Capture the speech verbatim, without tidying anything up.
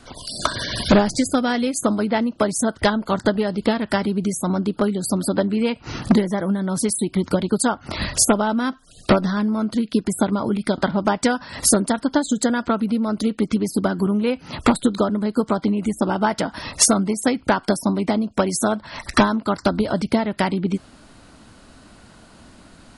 राष्ट्रिय सभाले संवैधानिक परिषद काम कर्तव्य अधिकार र कार्यविधि सम्बन्धी पहिलो संशोधन विधेयक दुई हजार उनासी स्वीकृत गरेको छ। सभामा प्रधानमन्त्री केपी शर्मा ओलीका तर्फबाट संचार तथा सूचना प्रविधि मन्त्री पृथ्वी सुब्बा गुरूङले प्रस्तुत गर्नुभएको प्रतिनिधि सभाबाट सन्देशसहित प्राप्त संवैधानिक परिषद काम कर्तव्य अधिकार र कार्यविधि